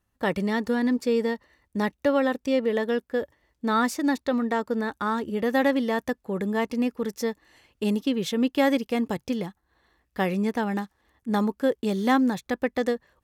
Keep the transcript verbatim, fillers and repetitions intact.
കഠിനാധ്വാനം ചെയ്ത് നട്ടുവളർത്തിയ വിളകൾക്ക് നാശനഷ്ടമുണ്ടാക്കുന്ന ആ ഇടതടവില്ലാത്ത കൊടുങ്കാറ്റിനെക്കുറിച്ച് എനിക്ക് വിഷമിക്കാതിരിക്കാൻ പറ്റില്ല. കഴിഞ്ഞ തവണ നമുക്ക് എല്ലാം നഷ്ടപ്പെട്ടത്